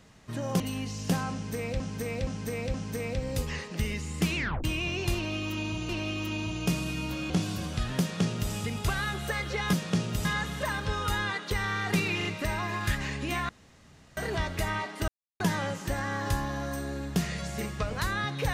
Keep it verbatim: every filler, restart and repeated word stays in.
di samping di sini. Simpan saja semua cerita yang pernah kau rasa. Simpan akan